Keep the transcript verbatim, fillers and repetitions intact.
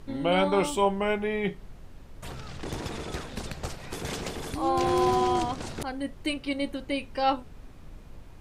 Man, no. There's so many. Oh, I think you need to take cover.